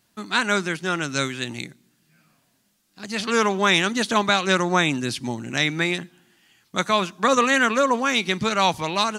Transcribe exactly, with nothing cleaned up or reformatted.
I know there's none of those in here. I just Little Wayne. I'm just talking about Little Wayne this morning. Amen. Because Brother Leonard, Little Wayne can put off a lot